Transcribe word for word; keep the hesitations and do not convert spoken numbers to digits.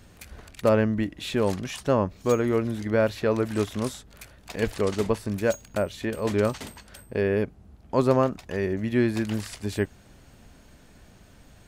Darren bir şey olmuş. Tamam. Böyle gördüğünüz gibi her şeyi alabiliyorsunuz. F dört'e basınca her şeyi alıyor. Ee, o zaman e, video izlediğiniz için teşekkür ederim.